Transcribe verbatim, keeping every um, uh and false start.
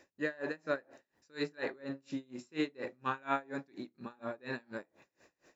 Yeah, that's why. So it's like when she say that mala, you want to eat mala, then I'm like